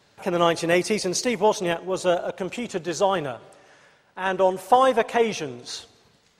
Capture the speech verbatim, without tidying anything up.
In the nineteen eighties, and Steve Wozniak was a, a computer designer, and on five occasions